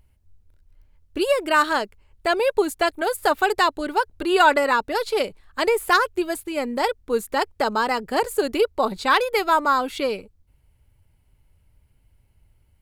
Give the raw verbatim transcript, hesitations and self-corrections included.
પ્રિય ગ્રાહક! તમે પુસ્તકનો સફળતાપૂર્વક પ્રી ઓર્ડર આપ્યો છે અને સાત દિવસની અંદર પુસ્તક તમારા ઘર સુધી પહોંચાડી દેવામાં આવશે.